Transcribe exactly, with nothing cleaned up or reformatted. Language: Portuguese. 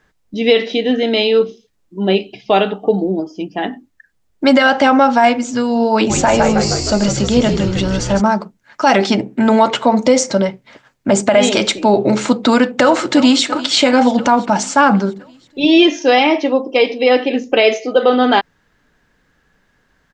divertidas e meio, meio que fora do comum, assim, sabe? Me deu até uma vibes do ensaio sobre a cegueira do José Saramago. Claro que num outro contexto, né? Mas parece sim, que é tipo um futuro tão futurístico que chega a voltar ao passado. Isso, é, tipo, porque aí tu vê aqueles prédios tudo abandonados.